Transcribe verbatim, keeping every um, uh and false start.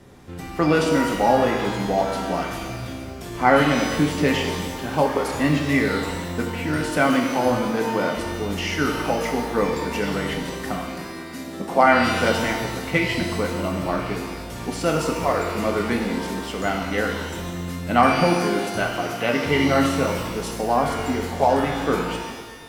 For listeners of all ages and walks of life, hiring an acoustician to help us engineer the purest sounding hall in the Midwest will ensure cultural growth for generations to come. Acquiring the best amplification equipment on the market will set us apart from other venues in the surrounding area. And our hope is that by dedicating ourselves to this philosophy of quality first,